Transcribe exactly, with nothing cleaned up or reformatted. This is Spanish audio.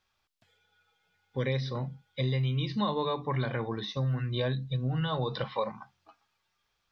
Por eso, el leninismo aboga por la revolución mundial en una u otra forma.